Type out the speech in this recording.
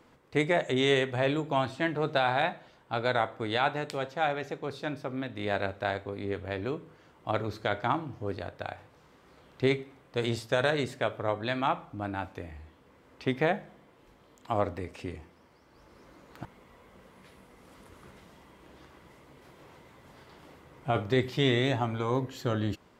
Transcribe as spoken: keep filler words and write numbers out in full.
ठीक है, ये वैल्यू कांस्टेंट होता है, अगर आपको याद है तो अच्छा है, वैसे क्वेश्चन सब में दिया रहता है कोई ये वैल्यू और उसका काम हो जाता है। ठीक, तो इस तरह इसका प्रॉब्लम आप बनाते हैं। ठीक है, और देखिए अब देखिए हम लोग सॉल्यूशन